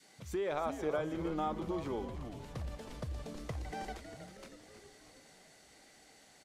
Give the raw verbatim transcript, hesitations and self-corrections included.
Se errar, será eliminado do jogo.